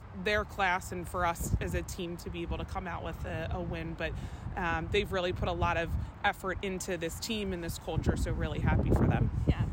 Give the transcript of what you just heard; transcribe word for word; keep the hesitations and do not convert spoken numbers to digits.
their class and for us as a team to be able to come out with a, a win. But um, they've really put a lot of effort into this team and this culture, so really happy for them. Yeah.